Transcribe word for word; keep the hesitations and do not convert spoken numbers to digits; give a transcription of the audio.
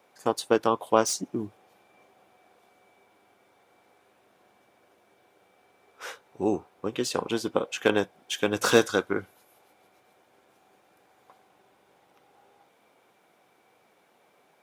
Quand tu vas être en Croatie ou... Oh, bonne question, je sais pas. Je connais, je connais très très peu.